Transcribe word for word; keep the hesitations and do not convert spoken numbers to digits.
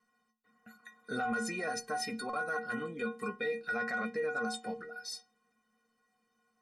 La masia està situada en un lloc proper a la carretera de les Pobles.